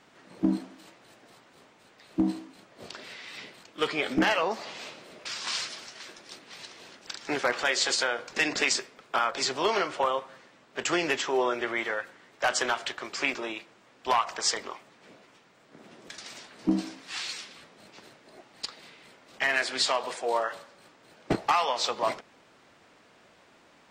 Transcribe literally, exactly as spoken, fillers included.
Looking at metal, and if I place just a thin piece, uh, piece of aluminum foil between the tool and the reader, that's enough to completely block the signal. And as we saw before, I'll also block